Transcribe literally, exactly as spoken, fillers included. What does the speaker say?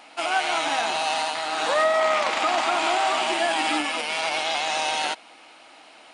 Vai, galera! Uh, solta a mão, Guilherme Júnior!